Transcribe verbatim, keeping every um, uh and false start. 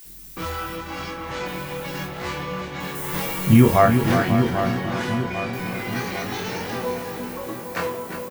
You are, you are, you are, you are.